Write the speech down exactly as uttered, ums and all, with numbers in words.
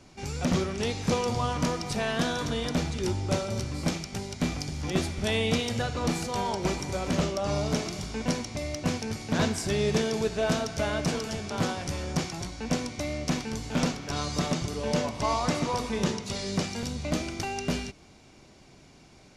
I put a nickel one more time in the jukebox. It's pain that old song we fell in love. I'm sitting with that battle in my hand, and now my poor heart's broken too.